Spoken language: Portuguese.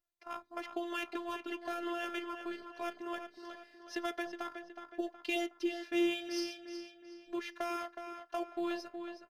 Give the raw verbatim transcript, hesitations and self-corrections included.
Mas como é que eu vou aplicar? Não é a mesma coisa, claro que não é. Você vai perguntar o que te fez buscar tal coisa.